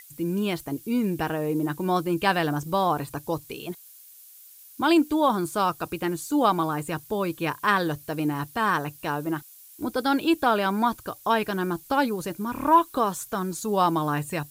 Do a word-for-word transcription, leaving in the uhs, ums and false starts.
miesten ympäröiminä, kun me oltiin kävelemässä baarista kotiin. Mä olin tuohon saakka pitänyt suomalaisia poikia ällöttävinä ja päällekäyvinä, mutta ton Italian matka aikana mä tajusin, että mä rakastan suomalaisia